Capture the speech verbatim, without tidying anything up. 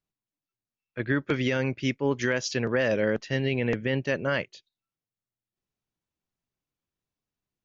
A group of young people dressed in red are attending an event at night.